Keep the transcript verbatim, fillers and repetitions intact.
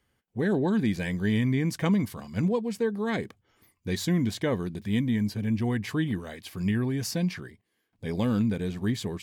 Where were these angry Indians coming from, and what was their gripe? They soon discovered that the Indians had enjoyed treaty rights for nearly a century. They learned that as resources